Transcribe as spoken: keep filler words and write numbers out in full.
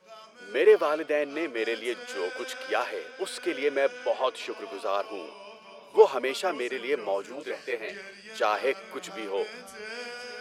मेरे वालिदैन ने मेरे लिए जो कुछ किया है उसके लिए मैं बहुत शुक्रगुजार हूँ। वो हमेशा मेरे लिए मौजूद रहते हैं, चाहे कुछ भी हो।